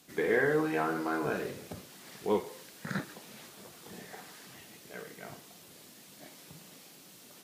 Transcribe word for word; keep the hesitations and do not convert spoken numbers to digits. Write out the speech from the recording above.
barely on my leg. Whoa.